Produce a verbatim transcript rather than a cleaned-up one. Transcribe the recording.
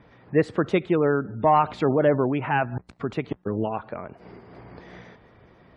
this particular box or whatever we have this particular lock on.